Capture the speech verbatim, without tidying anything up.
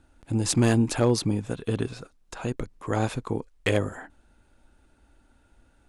and this man tells me that it is a typographical error.